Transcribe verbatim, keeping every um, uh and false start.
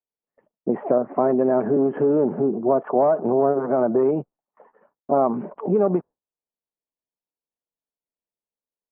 They start finding out who's who and who, what's what and where they're going to be. Um, you know,